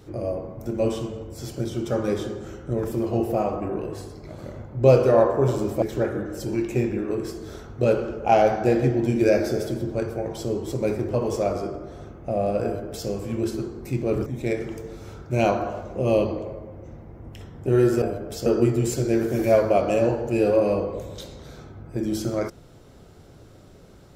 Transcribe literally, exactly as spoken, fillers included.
uh, the motion, suspension, or termination in order for the whole file to be released. Okay. But there are portions of the record, so it can be released. But I, then people do get access to complaint forms, so somebody can publicize it. Uh, if, so if you wish to keep everything, you can. Now, um, there is a, so we do send everything out by mail via, uh, they do send like